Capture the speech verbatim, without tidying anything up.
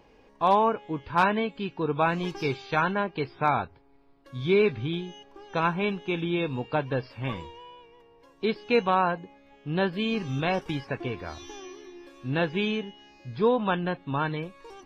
और उठाने की कुर्बानी के शाना के साथ ये भी काहिन के लिए मुकद्दस हैं। इसके बाद नजीर मैं पी सकेगा। नजीर जो मन्नत माने